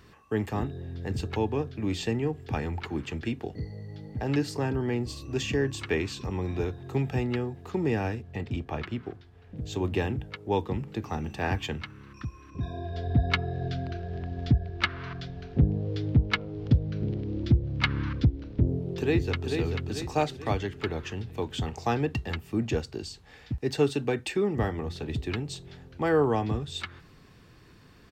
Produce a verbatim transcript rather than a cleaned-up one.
Rincon, and Zapoba, Luiseño, Payam, Cowichan people. And this land remains the shared space among the Cumpeño, Kumeyaay, and Ipai people. So again, welcome to Climate to Action. Today's episode is a class project production focused on climate and food justice. It's hosted by two environmental studies students, Myra Ramos